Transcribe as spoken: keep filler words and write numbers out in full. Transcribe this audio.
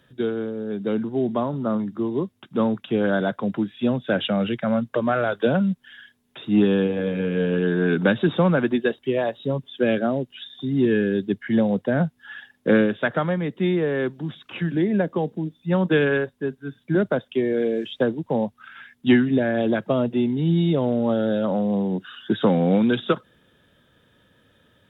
de, d'un nouveau membre dans le groupe. Donc, euh, à la composition, ça a changé quand même pas mal la donne. Puis, euh, ben c'est ça, on avait des aspirations différentes aussi euh, depuis longtemps. Euh, ça a quand même été euh, bousculé, la composition de ce disque-là, parce que euh, je t'avoue qu'on il y a eu la, la pandémie, on, euh, on, c'est ça, on a sorti